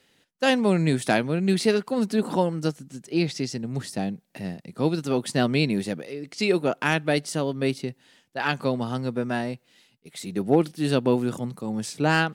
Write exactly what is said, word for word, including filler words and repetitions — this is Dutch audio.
Tuinwonen nieuws, tuinwonen nieuws. Ja, dat komt natuurlijk gewoon omdat het het eerste is in de moestuin. Uh, ik hoop dat we ook snel meer nieuws hebben. Ik zie ook wel aardbeidjes al een beetje eraan komen hangen bij mij. Ik zie de worteltjes al boven de grond komen slaan.